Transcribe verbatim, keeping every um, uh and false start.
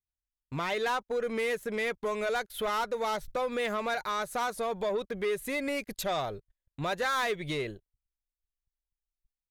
मायलापुर मेसमे पोंगलक स्वाद वास्तवमे हमर आशासँ बहुत बेसी नीक छल। मजा आबि गेल।